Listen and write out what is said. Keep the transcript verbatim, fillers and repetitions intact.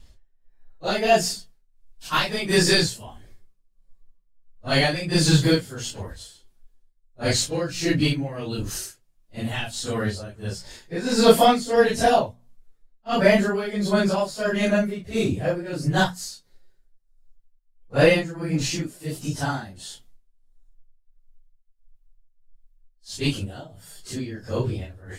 Like, that's, I think this is fun. Like, I think this is good for sports. Like, sports should be more aloof and have stories like this. Because this is a fun story to tell. Oh, Andrew Wiggins wins All-Star Game M V P. Everybody goes nuts. Let Andrew Wiggins shoot fifty times. Speaking of, two-year Kobe anniversary.